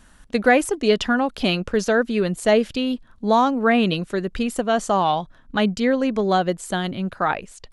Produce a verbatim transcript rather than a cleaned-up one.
The grace of the eternal King preserve you in safety, long reigning for the peace of us all, my dearly beloved son in Christ.